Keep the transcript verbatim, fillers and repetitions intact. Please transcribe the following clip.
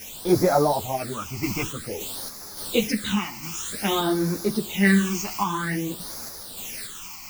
Is it a lot of hard work? Is it difficult? It depends. Um, it depends on